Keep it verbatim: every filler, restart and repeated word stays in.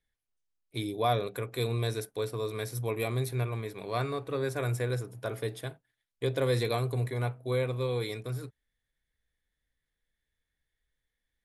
Y igual, creo que un mes después o dos meses volvió a mencionar lo mismo. Van otra vez aranceles hasta tal fecha. Y otra vez llegaban como que a un acuerdo y entonces